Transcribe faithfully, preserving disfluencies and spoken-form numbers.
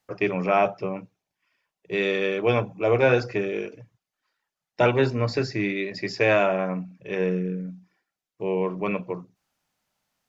compartir un rato. Eh, bueno, la verdad es que tal vez no sé si, si sea eh, por, bueno, por